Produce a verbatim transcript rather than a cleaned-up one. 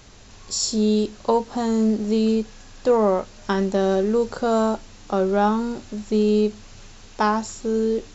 She opened the door and looked around the bus